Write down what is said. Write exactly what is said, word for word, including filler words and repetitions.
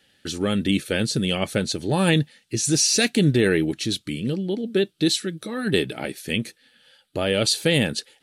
run defense and the offensive line is the secondary, which is being a little bit disregarded, I think, by us fans.